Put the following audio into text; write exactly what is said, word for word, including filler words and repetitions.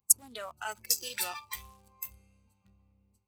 window of cathedral.